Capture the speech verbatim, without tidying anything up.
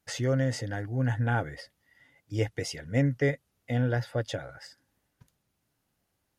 En algunas naves, y especialmente en las fachadas.